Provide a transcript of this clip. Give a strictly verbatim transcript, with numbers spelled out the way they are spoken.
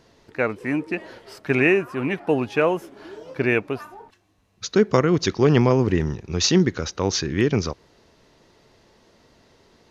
Картинки склеить, и у них получалась крепость. С той поры утекло немало времени, но Симбик остался верен залу.